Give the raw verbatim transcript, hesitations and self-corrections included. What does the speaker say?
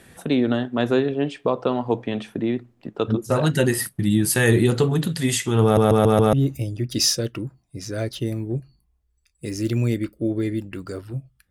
Frio, né? Mas aí a gente bota uma roupinha de frio e tá Eu não tudo tô certo. aguentando esse frio, sério. E eu tô muito triste quando ela. Enjuki ssatu eza kyenvu ezirimu ebikuubo ebiddugavu